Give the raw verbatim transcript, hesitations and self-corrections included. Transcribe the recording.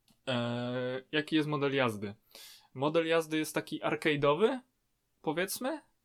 E, jaki jest model jazdy? Model jazdy jest taki arcade'owy, powiedzmy.